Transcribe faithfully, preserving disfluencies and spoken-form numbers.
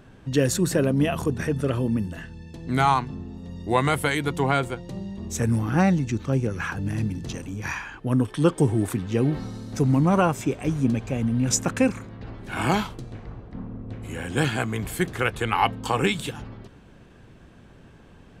الجاسوس لم يأخذ حذره منا. نعم، وما فائدة هذا؟ سنعالج طير الحمام الجريح ونطلقه في الجو، ثم نرى في أي مكان يستقر. ها؟ يا لها من فكرة عبقرية!